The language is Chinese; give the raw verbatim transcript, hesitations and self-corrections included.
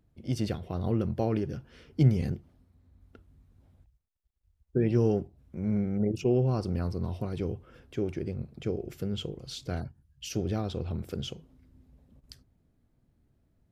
一起讲话，然后冷暴力了一年，所以就嗯没说过话怎么样子，然后后来就就决定就分手了，是在暑假的时候他们分手。